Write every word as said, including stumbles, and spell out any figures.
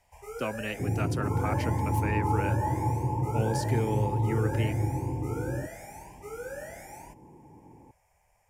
dominated with that sort of Patrick Lefevre old school European